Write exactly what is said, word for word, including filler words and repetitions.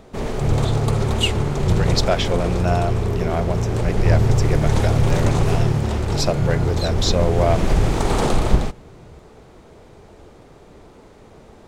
It's pretty special, and um, you know, I wanted to make the effort to get back down there and um, to celebrate with them. So um,